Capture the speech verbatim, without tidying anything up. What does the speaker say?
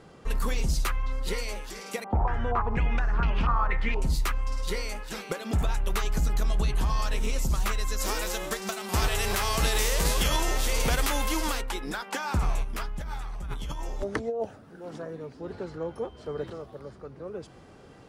Yeah, gotta keep on moving no matter how hard it gets. Yeah, better move out the way cause I'm coming with harder hits. My head is as hard as a brick, but I'm harder than all it is. You better move, you might get knocked out. Obvio, los aeropuertos locos, sobre todo por los controles.